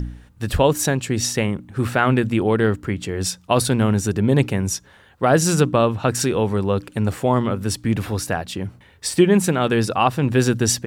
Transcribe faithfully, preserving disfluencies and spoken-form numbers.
The twelfth century saint who founded the Order of Preachers, also known as the Dominicans, rises above Huxley Overlook in the form of this beautiful statue. Students and others often visit this space